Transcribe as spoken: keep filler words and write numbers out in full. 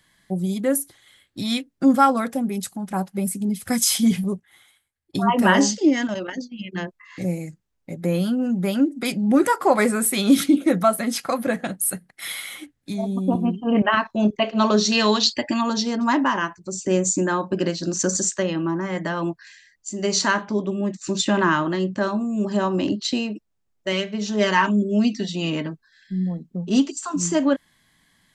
envolvidas e um valor também de contrato bem significativo. Ah, Então, imagino, imagina. é, é bem, bem, bem, muita coisa, assim, bastante cobrança. É porque a E gente lidar com tecnologia hoje, tecnologia não é barato você assim, dar um upgrade no seu sistema, né? Dar um, assim, deixar tudo muito funcional, né? Então, realmente deve gerar muito dinheiro. muito. E questão de segurança.